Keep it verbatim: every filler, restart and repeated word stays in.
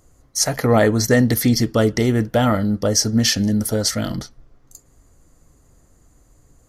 Sakurai was then defeated by David Baron by submission in the first round.